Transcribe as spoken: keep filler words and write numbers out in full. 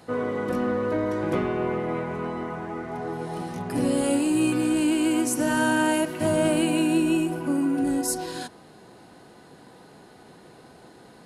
Great is thy faithfulness.